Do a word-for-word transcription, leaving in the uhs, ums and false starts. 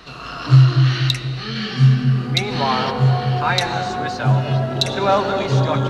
Meanwhile, high in the Swiss Alps, two elderly Scotchmen